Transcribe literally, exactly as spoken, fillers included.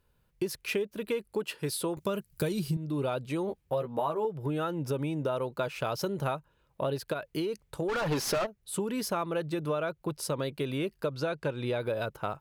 इस क्षेत्र के कुछ हिस्सों पर कई हिंदू राज्यों और मारोवुयान जमींदारों का शासन था और इसका एक थोड़ा हिस्सा सूरी साम्राज्य द्वारा कुछ समय के लिए कब्जा कर लिया गया था।